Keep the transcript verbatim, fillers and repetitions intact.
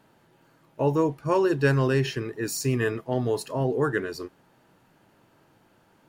Although polyadenylation is seen in almost all organisms.